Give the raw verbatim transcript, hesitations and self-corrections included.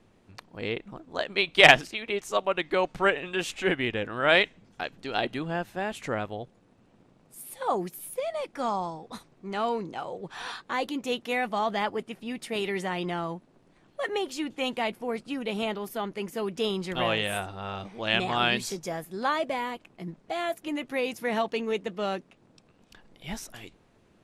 Wait, let me guess. You need someone to go print and distribute it, right? I do, I do have fast travel. So cynical. No, no. I can take care of all that with the few traders I know. What makes you think I'd force you to handle something so dangerous? Oh, yeah, uh, landmines. Now you should just lie back and bask in the praise for helping with the book. Yes, I